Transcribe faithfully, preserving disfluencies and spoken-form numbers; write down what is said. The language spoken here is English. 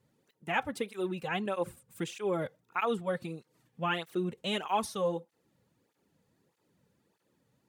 that particular week, I know f- for sure I was working Wyant Food and also